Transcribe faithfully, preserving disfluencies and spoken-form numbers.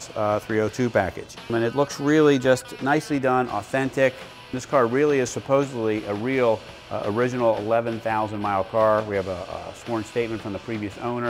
uh, three oh two package. And it looks really just nicely done, authentic. This car really is supposedly a real uh, original eleven thousand mile car. We have a, a sworn statement from the previous owner.